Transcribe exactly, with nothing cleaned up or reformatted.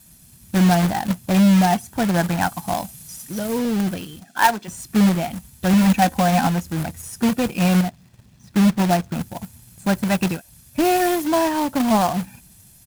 Remind them they must pour the rubbing alcohol slowly. I would just spoon it in. Don't even try pouring it on the spoon. Like, scoop it in spoonful by spoonful. So let's see if I can do it. Here's my alcohol.